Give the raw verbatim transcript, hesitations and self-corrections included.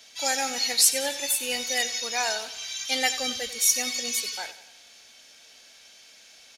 Cuarón ejerció de presidente del jurado en la competición principal.